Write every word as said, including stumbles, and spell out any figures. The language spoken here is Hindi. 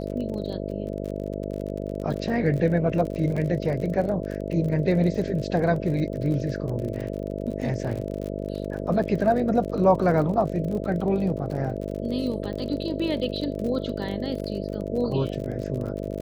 नहीं हो जाती है। अच्छा, एक घंटे में मतलब तीन घंटे चैटिंग कर रहा हूँ, तीन घंटे मेरी सिर्फ इंस्टाग्राम की रील्स स्क्रॉल हुई है, ऐसा है। अब मैं कितना भी मतलब लॉक लगा लूँ ना, फिर भी वो कंट्रोल नहीं हो पाता यार। नहीं हो पाता क्योंकि अभी एडिक्शन हो चुका है ना, इस चीज का हो हो गया है। चुका है शुरुआत